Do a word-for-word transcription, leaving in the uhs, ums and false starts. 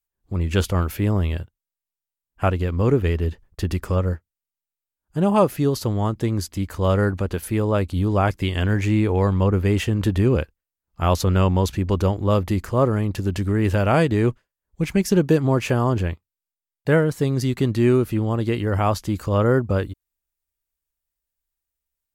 when you just aren't feeling it. How to get motivated to declutter. I know how it feels to want things decluttered, but to feel like you lack the energy or motivation to do it. I also know most people don't love decluttering to the degree that I do, which makes it a bit more challenging. There are things you can do if you want to get your house decluttered, but